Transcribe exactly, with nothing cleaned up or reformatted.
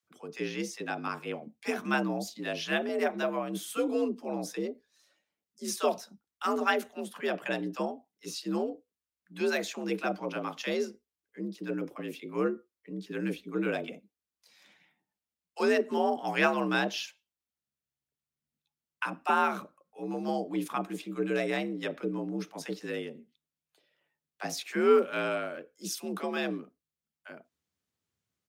Protégé, c'est la marée en permanence. Il n'a jamais l'air d'avoir une seconde pour lancer. Ils sortent un drive construit après la mi-temps. Et sinon, deux actions d'éclat pour Ja'Marr Chase. Une qui donne le premier field goal, une qui donne le field goal de la game. Honnêtement, en regardant le match, à part au moment où il frappe le field goal de la gagne, il y a peu de moments où je pensais qu'ils allaient gagner. Parce que euh, ils sont quand même euh,